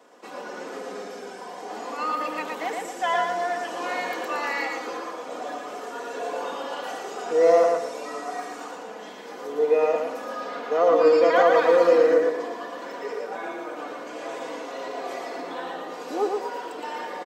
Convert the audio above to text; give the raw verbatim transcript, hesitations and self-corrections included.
Yeah. We got that one, we got that one earlier.